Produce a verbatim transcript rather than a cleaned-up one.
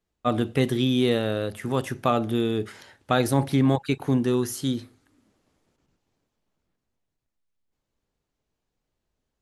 parles de Pedri, euh, tu vois, tu parles de. Par exemple, il manquait Koundé aussi.